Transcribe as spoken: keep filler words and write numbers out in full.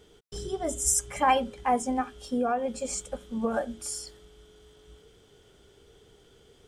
He was described as an archaeologist of words.